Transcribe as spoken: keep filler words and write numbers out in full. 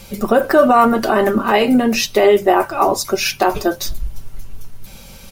Die Brücke war mit einem eigenen Stellwerk ausgestattet.